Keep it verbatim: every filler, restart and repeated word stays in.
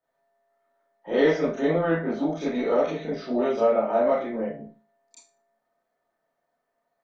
Hazen Pingle besuchte die örtlichen Schulen seiner Heimat in Maine.